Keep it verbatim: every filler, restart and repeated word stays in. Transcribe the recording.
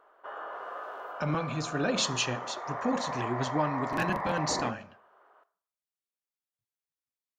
Among his relationships reportedly was one with Leonard Bernstein.